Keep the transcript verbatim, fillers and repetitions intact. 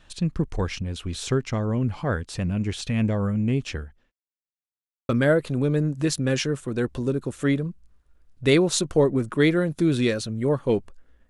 in proportion as we search our own hearts and understand our own nature. American women this measure for their political freedom? They will support with greater enthusiasm your hope